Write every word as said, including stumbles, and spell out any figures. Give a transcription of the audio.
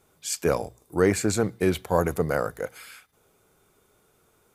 Still, racism is part of America.